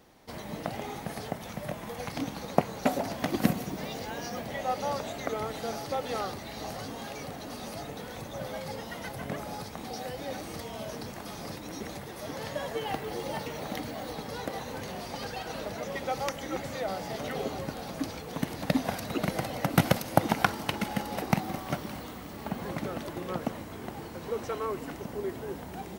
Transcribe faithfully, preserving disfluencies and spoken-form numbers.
Pas bien. Ta main qui le fait, hein, c'est dur. Putain, c'est dommage. Elle bloque sa main au-dessus pour tourner plus.